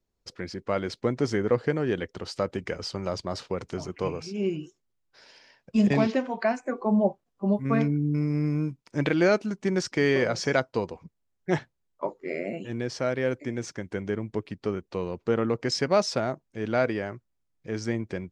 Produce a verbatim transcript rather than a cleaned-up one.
Las principales fuentes de hidrógeno y electrostáticas son las más fuertes de Ok. todas. ¿Y en En, cuál te enfocaste o cómo, cómo fue? mm, en realidad le tienes que hacer Todas. a todo. Ok. En esa área tienes que entender un poquito de todo, pero lo que se basa el área es de intentar